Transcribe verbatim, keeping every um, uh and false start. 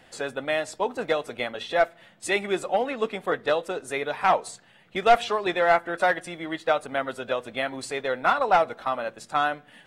Says the man spoke to Delta Gamma's chef, saying he was only looking for a Delta Zeta house. He left shortly thereafter. Tiger T V reached out to members of Delta Gamma who say they're not allowed to comment at this time.